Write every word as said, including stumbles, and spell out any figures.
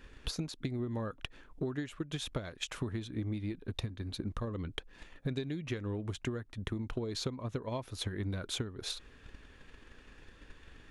Since being remarked, orders were dispatched for his immediate attendance in Parliament, and the new general was directed to employ some other officer in that service.